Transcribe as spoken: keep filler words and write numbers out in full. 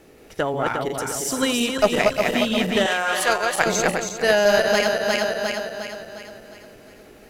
They'll wow. get to sleep. Okay, okay. feed them. So, so, so the like, like, like, like,